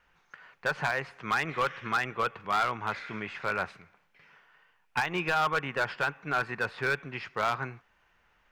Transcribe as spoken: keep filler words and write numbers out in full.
Das heißt, mein Gott, mein Gott, warum hast du mich verlassen? Einige aber, die da standen, als sie das hörten, die sprachen,